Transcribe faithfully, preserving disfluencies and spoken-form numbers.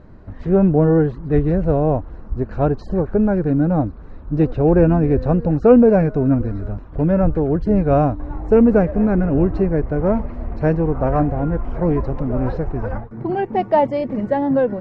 지금 모를 내기 해서 이제 가을에 추수가 끝나게 되면은 이제 겨울에는 이게 전통 썰매장이 또 운영됩니다. 봄에는 또 올챙이가 썰매장이 끝나면 올챙이가 있다가 자연적으로 나간 다음에 바로 이 전통 운영이 시작되잖아요. 풍물패까지 등장한 걸 보면